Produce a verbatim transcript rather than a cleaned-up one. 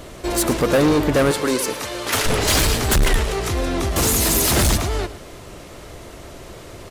इसको पता ही नहीं है कि डैमेज पड़ी इसे।